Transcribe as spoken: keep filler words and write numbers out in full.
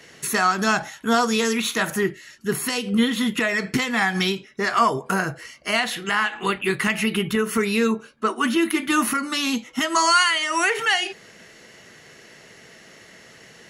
And, uh, and all the other stuff. The, the fake news is trying to pin on me. Uh, oh, uh, ask not what your country can do for you, but what you can do for me. Himalaya, where's my...